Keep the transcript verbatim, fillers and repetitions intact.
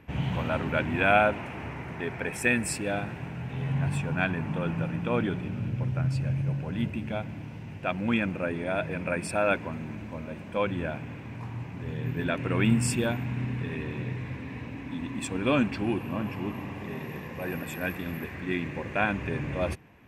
con la ruralidad de presencia eh, nacional en todo el territorio, tiene una importancia geopolítica, está muy enraigada, enraizada con, con la historia de, de la provincia eh, y, y sobre todo en Chubut, ¿no? En Chubut eh, Radio Nacional tiene un despliegue importante en todas